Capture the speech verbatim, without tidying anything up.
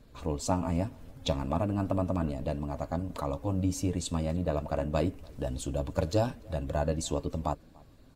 Khairul sang ayah jangan marah dengan teman-temannya dan mengatakan kalau kondisi Rismayani dalam keadaan baik dan sudah bekerja dan berada di suatu tempat.